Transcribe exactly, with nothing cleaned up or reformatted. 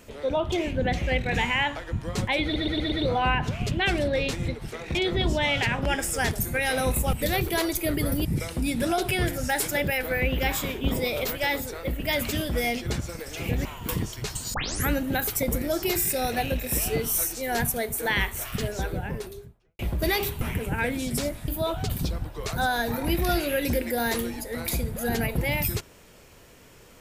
The Loken is the best sniper I have. I use it a lot. Not really. I use it when I want to flex. Very low for the next gun is gonna be the weak. The Loken is the best sniper ever. You guys should use it. If you guys, if you guys do, then I'm not to the Locust, so that Locust is, you know, that's why it's last. The next, because I already use it before. Uh, the Weevil is a really good gun. You see the gun right there.